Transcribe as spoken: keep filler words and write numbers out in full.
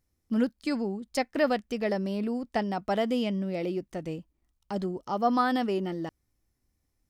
ಮೃತ್ಯುವು ಚಕ್ರವರ್ತಿಗಳ ಮೇಲೂ ತನ್ನ ಪರದೆಯನ್ನು ಎಳೆಯುತ್ತದೆ ಅದು ಅವಮಾನವೇನಲ್ಲ.